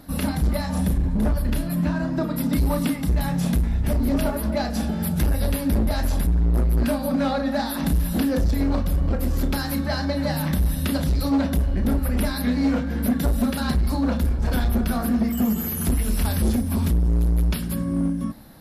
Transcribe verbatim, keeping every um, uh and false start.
너는 사람도 뭐지 이워진다지 여기까지 살아가는 것까지 너무 너르다 흘려지워 버릴 수만 있다면야 끝없이 울어 내 눈물의 향을 잃어 그쪽으로 많이 울어 사랑도 너를 잊고 우리도 살고 싶어